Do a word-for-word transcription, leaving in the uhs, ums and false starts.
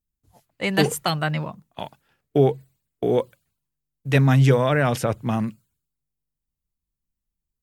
Det är nästan och, den nivån. Ja. Och, och det man gör är alltså att man